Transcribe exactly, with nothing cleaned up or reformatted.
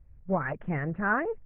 Why can't I?